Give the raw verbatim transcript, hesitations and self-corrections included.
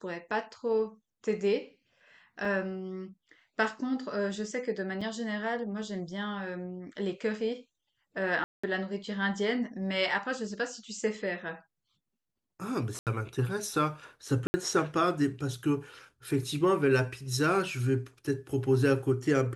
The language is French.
pourrais pas trop t'aider. Euh, Par contre, euh, je sais que de manière générale, moi j'aime bien euh, les currys, euh, un peu la nourriture indienne, mais après je sais pas si tu sais faire. Ah, mais ça m'intéresse, ça. Ça peut être sympa des- parce que, effectivement, avec la pizza, je vais peut-être proposer à côté un